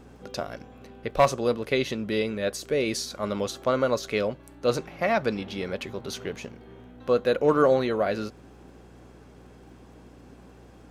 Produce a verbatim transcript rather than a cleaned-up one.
the time. A possible implication being that space, on the most fundamental scale, doesn't have any geometrical description, but that order only arises